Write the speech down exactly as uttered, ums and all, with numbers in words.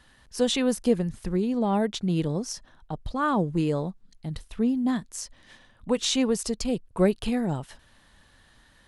So she was given three large needles, a plow wheel, and three nuts, which she was to take great care of.